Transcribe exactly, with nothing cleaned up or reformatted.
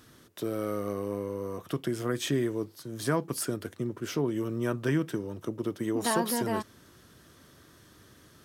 Кто-то из врачей вот взял пациента, к нему пришел, и он не отдает его, он как будто это его да, собственность. Да, да.